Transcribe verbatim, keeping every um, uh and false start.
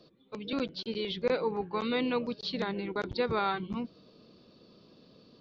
ubyukirijwe ubugome no gukiranirwa by'abantu